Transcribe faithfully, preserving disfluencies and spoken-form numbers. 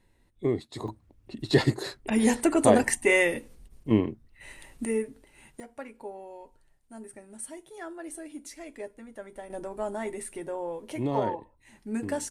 うん、ヒッチコック、ヒッチハイク。あ、やったことなはい。くて、うん。で、やっぱりこう、なんですかね、まあ、最近あんまりそういうヒッチハイクやってみたみたいな動画はないですけど、結構ない。うん。昔